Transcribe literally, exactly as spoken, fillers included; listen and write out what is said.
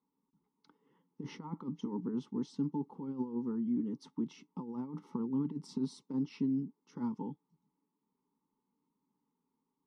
The shock absorbers were simple coilover units which allowed for limited suspension travel.